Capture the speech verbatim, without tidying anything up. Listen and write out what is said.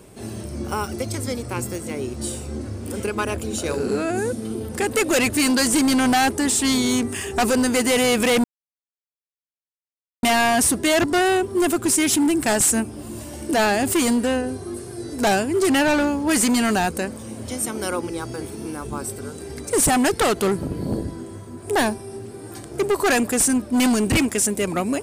De ce ați venit astăzi aici? Întrebarea clișeu. Categoric, fiind o zi minunată și având în vedere vremea superbă, ne-a făcut să ieșim din casă. Da, fiind, da, în general, o zi minunată. Ce înseamnă România pentru dumneavoastră? Ce înseamnă totul. Da. Ne bucurăm că sunt, ne mândrim că suntem români